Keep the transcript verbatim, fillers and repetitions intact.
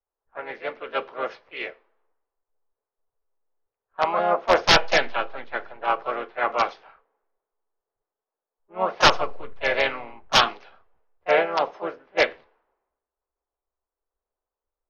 Un exemplu de prostie. Am fost atent atunci când a apărut treaba asta. Nu s-a făcut terenul în pantă. Terenul a fost drept.